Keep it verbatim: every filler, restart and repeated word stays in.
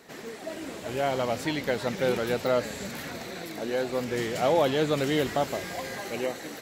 Allá la Basílica de San Pedro, allá atrás. Allá es donde, ah, oh, allá es donde vive el Papa. Allá.